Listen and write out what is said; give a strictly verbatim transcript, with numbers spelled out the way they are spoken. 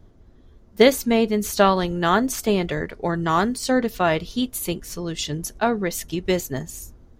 This made installing non-standard or non-certified heatsink solutions a risky business.